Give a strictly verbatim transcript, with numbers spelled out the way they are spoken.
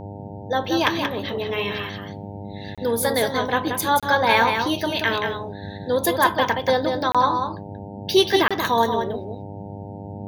แล้วพี่อยากให้หนูทำยังไงอะคะหนูเสนอความรับผิดชอบก็แล้วพี่ก็ไม่เอาหนูจะกลับไปตักเตือนลูกน้องพี่ก็ด่าทอหนู